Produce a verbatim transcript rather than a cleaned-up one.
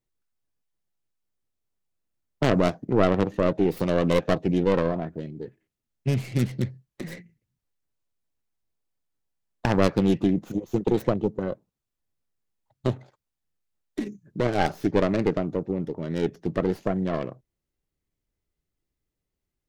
Ah beh, guarda, perfetto, io sono dalle parti di Verona, quindi... Ah beh, quindi ti, ti sentiresti anche te. Beh, ah, sicuramente tanto appunto, come mi hai detto, tu parli spagnolo.